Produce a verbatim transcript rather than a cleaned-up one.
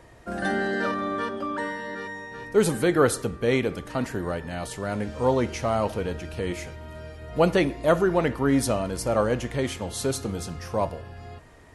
There's a vigorous debate in the country right now surrounding early childhood education. One thing everyone agrees on is that our educational system is in trouble.